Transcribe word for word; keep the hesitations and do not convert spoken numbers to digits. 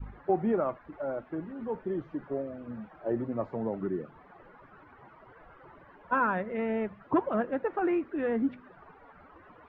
Ô Bira, é, feliz ou triste com a eliminação da Hungria? Ah, é, como, eu até falei, a gente